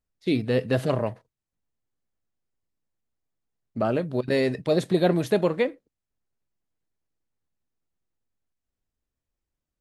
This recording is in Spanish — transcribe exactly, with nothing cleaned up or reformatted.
Sí, de, de zorro. ¿Vale? ¿Puede, puede explicarme usted por qué?